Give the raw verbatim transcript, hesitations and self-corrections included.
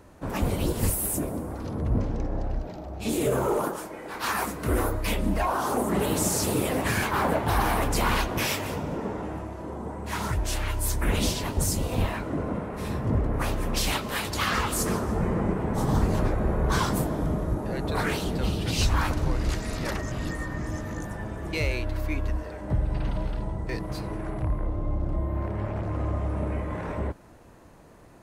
Beliefs. You have broken the holy seal of Urdak. Your transgressions here will jeopardize all of creation. Yay, defeated there. It.